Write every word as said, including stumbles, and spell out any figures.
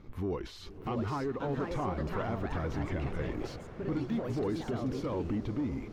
Voice. I'm hired all the time for advertising campaigns, but a deep voice doesn't sell B two B.